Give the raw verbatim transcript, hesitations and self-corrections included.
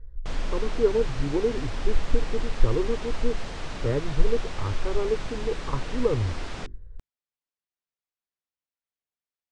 আমাকে আমার জীবনের উদ্দেশ্যের প্রতি চালনা করতে এক ঝলক আশার আলোক শূন্য আকুল আমি।